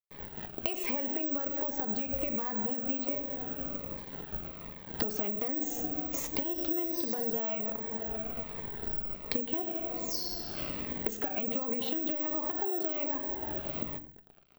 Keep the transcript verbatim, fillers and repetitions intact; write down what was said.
इस helping verb को subject के बाद भेज दीजिए तो सेंटेंस स्टेटमेंट बन जाएगा। ठीक है, इसका इंट्रोगेशन जो है वो खत्म हो जाएगा।